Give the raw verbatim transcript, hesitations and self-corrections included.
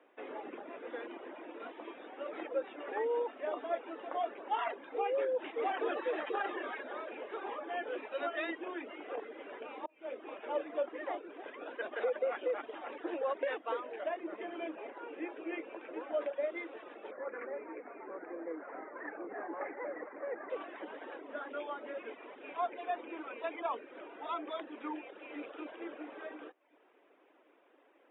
What I'm going to do is to keep the